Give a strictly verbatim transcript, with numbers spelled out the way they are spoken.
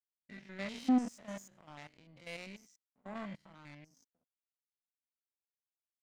The duration is specified in days or in times.